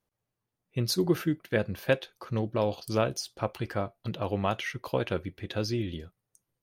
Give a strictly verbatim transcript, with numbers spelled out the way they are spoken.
Hinzugefügt werden Fett, Knoblauch, Salz, Paprika und aromatische Kräuter wie Petersilie.